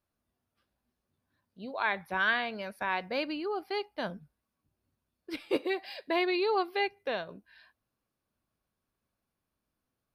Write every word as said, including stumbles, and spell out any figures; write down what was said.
You are dying inside. Baby, you a victim. Baby, you a victim.